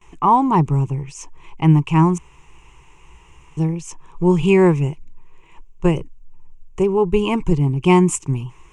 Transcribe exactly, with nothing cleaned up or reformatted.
All my brothers and the counselors will hear of it, but they will be impotent against me.